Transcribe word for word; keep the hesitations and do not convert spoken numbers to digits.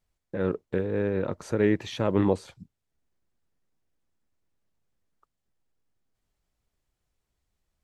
آه، آه، أكثرية الشعب المصري.